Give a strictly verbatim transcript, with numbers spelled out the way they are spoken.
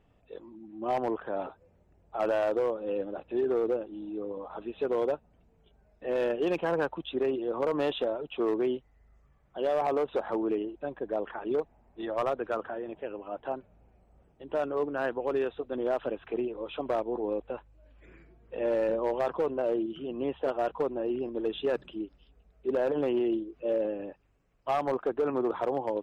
maamulka cadaado madaxtooyadooda iyo xafiisyadooda ciidanka halkaa ku jiray ee hore meesha u joogay ayaa waxaa loo soo xawilay dhanka gaalkacyo iyo colaada gaalkacyo inay ka qayb qaataan intaanu ognahay boqol iyo soddon iyo afar askari oo shan baabuur wadata oo qaarkoodna ay yihiin niisa qaarkoodna ay yihiin maleeshiyaadkii ilaalinayay maamulka galmudug xarumahooda